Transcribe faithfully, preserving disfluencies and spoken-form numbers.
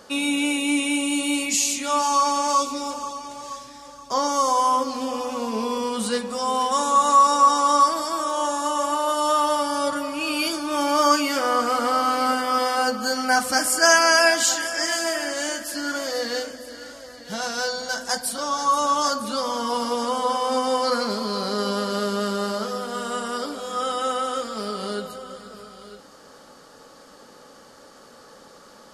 نفسش عطر هل عطا